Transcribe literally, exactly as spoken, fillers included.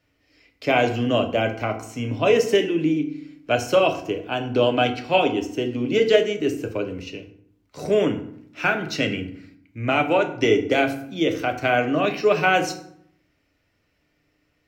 که از اونا در تقسیم‌های سلولی و ساخت اندامک‌های سلولی جدید استفاده میشه. خون همچنین مواد دفعی خطرناک رو حذف